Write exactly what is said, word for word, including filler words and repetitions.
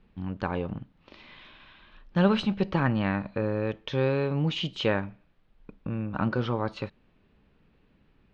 dają. No ale właśnie pytanie, czy musicie angażować się w